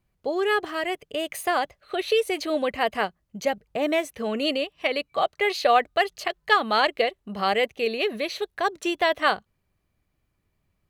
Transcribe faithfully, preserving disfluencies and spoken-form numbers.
पूरा भारत एक साथ खुशी से झूम उठा था जब एम एस धोनी ने हेलीकॉप्टर शॉट पर छक्का मारकर भारत के लिए विश्व कप जीता था।